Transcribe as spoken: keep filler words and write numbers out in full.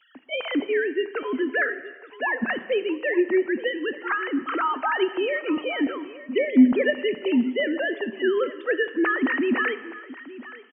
And here's a sole dessert. Starbucks saving thirty-three percent with Prime on all body care and candles. Then get a fifteen cent bunch of tulips for just nine ninety-nine.